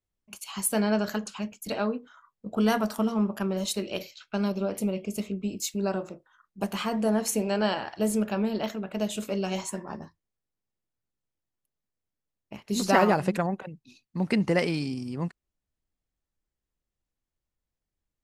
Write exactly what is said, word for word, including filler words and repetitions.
كنت حاسه ان انا دخلت في حاجات كتير قوي، وكلها بدخلها وما بكملهاش للاخر. فانا دلوقتي مركزه في البي اتش بي لارافيل، بتحدى نفسي ان انا لازم اكملها للاخر، بعد كده اشوف ايه اللي هيحصل بعدها. مالكيش بصي عادي على دعوه. فكره، ممكن ممكن تلاقي، ممكن